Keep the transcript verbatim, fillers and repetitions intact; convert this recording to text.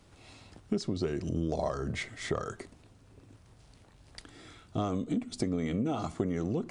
This was a large shark. Um, interestingly enough, when you look